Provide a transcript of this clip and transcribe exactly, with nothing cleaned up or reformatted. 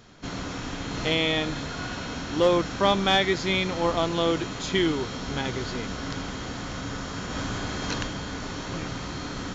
and load from magazine or unload to magazine.